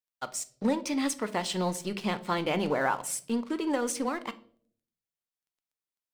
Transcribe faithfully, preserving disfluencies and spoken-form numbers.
LinkedIn has professionals you can't find anywhere else, including those who aren't